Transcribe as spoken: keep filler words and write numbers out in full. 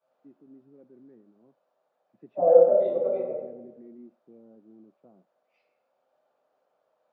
Sì, su misura per me, no? Se ci pensi, anche le playlist che uno fa.